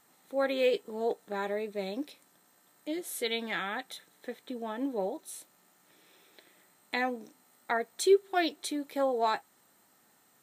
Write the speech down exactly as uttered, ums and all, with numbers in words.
forty-eight volt battery bank is sitting at fifty-one volts, and our two point two kilowatt